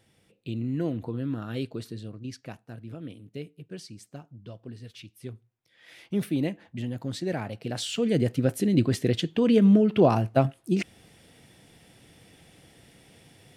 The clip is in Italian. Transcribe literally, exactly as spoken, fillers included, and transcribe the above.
e non come mai questo esordisca tardivamente e persista dopo l'esercizio. Infine, bisogna considerare che la soglia di attivazione di questi recettori è molto alta, il